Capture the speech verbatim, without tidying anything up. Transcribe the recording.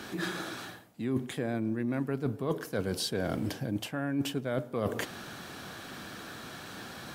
you can remember the book that it's in and turn to that book.